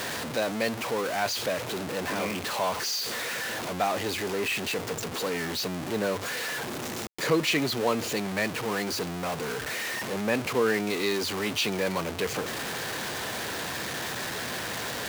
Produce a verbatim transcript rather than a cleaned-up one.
that mentor aspect and, and how he talks about his relationship with the players. And, you know, coaching's one thing, mentoring's another. And mentoring is reaching them on a different...